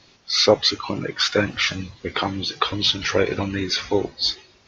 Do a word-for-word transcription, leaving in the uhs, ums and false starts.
Subsequent extension becomes concentrated on these faults.